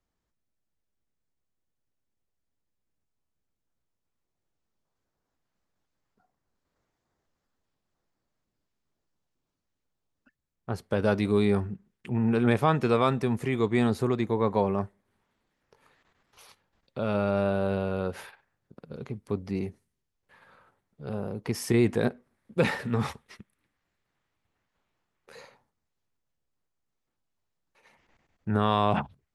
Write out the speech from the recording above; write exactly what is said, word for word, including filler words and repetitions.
Aspetta, dico io. Un elefante davanti a un frigo pieno solo di Coca-Cola. Eh, che può dire? Eh, che sete? Beh, no. No.